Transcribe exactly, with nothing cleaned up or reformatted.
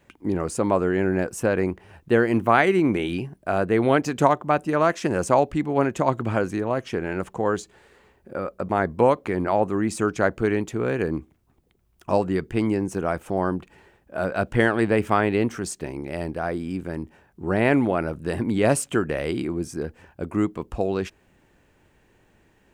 you know, some other internet setting. They're inviting me. Uh, they want to talk about the election. That's all people want to talk about is the election. And of course, uh, my book and all the research I put into it and all the opinions that I formed, uh, apparently they find interesting. And I even ran one of them yesterday. It was a, a group of Polish